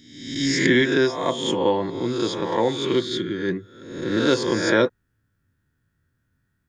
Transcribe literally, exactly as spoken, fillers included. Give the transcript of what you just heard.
gilt es abzubauen und das Vertrauen zurückzugewinnen, damit das Konzert